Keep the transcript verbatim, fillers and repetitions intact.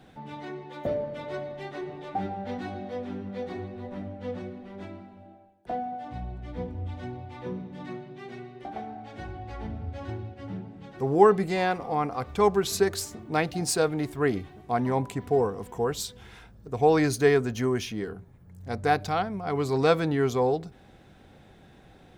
The war began on October sixth, nineteen seventy-three, on Yom Kippur, of course, the holiest day of the Jewish year. At that time, I was eleven years old.